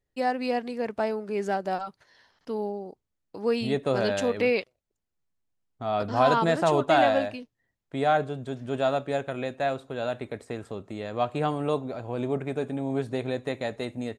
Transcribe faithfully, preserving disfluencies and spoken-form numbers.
यार we are नहीं कर पाए होंगे ज्यादा, तो वही ये तो मतलब है। छोटे। हाँ, भारत हाँ में मतलब ऐसा होता छोटे लेवल है। की। पीआर जो जो जो ज़्यादा पीआर कर लेता है उसको ज़्यादा टिकट सेल्स होती है। बाकी हम लोग हॉलीवुड की तो इतनी मूवीज़ देख लेते हैं, कहते हैं इतनी